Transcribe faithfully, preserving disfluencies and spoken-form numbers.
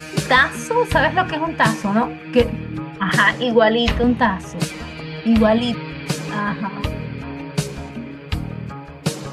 Tazo, ¿sabes lo que es un tazo, no? Que, ajá, igualito un tazo. Igualito. Ajá.